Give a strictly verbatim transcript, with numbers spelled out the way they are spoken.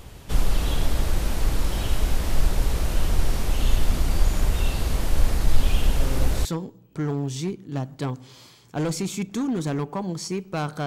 Sans plonger là-dedans. Alors c'est surtout, nous allons commencer par